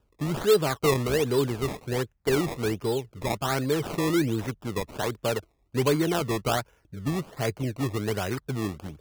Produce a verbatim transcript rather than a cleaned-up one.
تیسرے واقعے میں لولوزسٹ نے تیئیس مئی کو جاپان میں سونی میوزک کی ویب سائٹ پر مبینہ ڈیٹا لیک ہیکنگ کی ذمہ داری قبول کی۔